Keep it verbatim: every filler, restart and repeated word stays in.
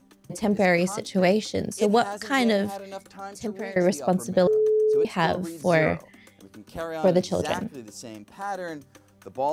temporary situation. So what kind of temporary responsibility do you have for for the children? Exactly the same pattern. The ball